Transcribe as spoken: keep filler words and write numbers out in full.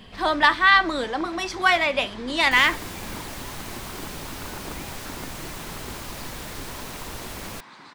เทอมละห้าหมื่นแล้วมึงไม่ช่วยอะไรเด็กอย่างเงี้ยนะ